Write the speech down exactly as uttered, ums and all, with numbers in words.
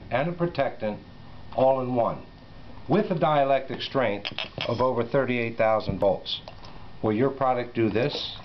and a protectant all in one, with a dielectric strength of over thirty-eight thousand volts. Will your product do this?